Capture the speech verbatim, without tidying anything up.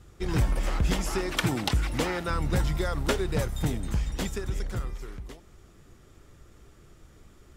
He said, cool. Man, I'm glad you got rid of that fool. He said it's a concert.